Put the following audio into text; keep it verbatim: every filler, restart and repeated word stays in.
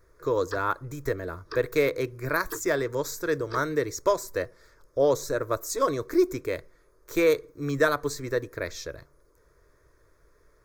cosa, ditemela, perché è grazie alle vostre domande e risposte, o osservazioni o critiche, che mi dà la possibilità di crescere.